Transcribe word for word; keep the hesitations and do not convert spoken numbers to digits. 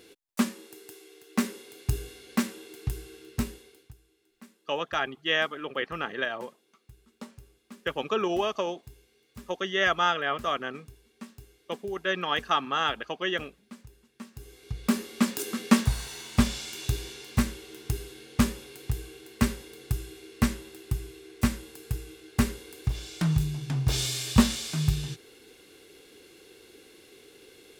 เขาอาการแย่ลงไปเท่าไหนแล้วแต่ผมก็รู้ว่าเขาเขาก็แย่มากแล้วตอนนั้นก็พูดได้น้อยคำมากแต่เขาก็ยัง